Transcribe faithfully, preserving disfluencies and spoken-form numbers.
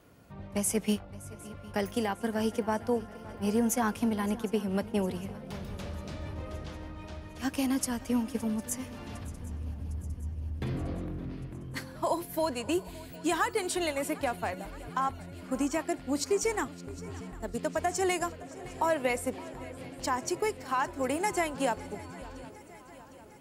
वैसे भी कल की लापरवाही के बाद तो मेरी उनसे आंखें मिलाने की भी हिम्मत नहीं हो रही है। क्या कहना चाहती होंगी वो मुझसे? ओफो दीदी, यहाँ टेंशन लेने से क्या फायदा, आप खुद ही जाकर पूछ लीजिए ना, तभी तो पता चलेगा। और वैसे चाची कोई खा थोड़ी ना जाएंगी आपको।